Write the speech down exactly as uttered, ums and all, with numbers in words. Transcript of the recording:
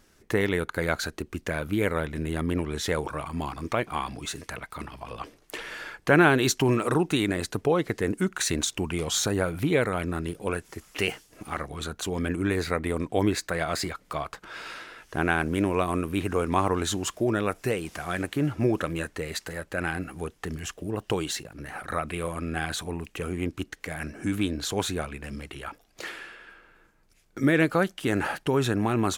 teille, jotka jaksatte pitää vierailini ja minulle seuraa maanantai-aamuisin tällä kanavalla. Tänään istun rutiineista poiketen yksin studiossa ja vierainani olette te, arvoisat Suomen Yleisradion omistaja-asiakkaat. Tänään minulla on vihdoin mahdollisuus kuunnella teitä, ainakin muutamia teistä, ja tänään voitte myös kuulla toisianne. Radio on nääs ollut jo hyvin pitkään hyvin sosiaalinen media. Meidän kaikkien toisen maailmansodan